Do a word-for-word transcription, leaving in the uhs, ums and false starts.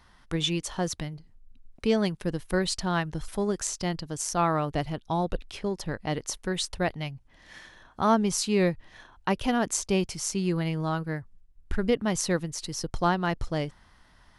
Brigitte's husband, feeling for the first time the full extent of a sorrow that had all but killed her at its first threatening. "Ah, monsieur, I cannot stay to see you any longer. Permit my servants to supply my place."